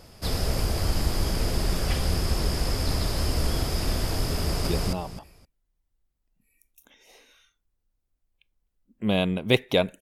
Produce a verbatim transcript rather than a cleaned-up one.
Vietnam. Men veckan